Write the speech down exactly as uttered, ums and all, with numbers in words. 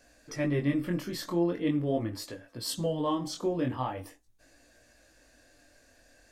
Attended infantry school in Warminster, the Small Arms School in Hythe.